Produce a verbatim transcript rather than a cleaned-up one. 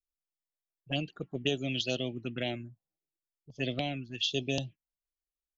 Prędko pobiegłem za róg do bramy. Zerwałem z siebie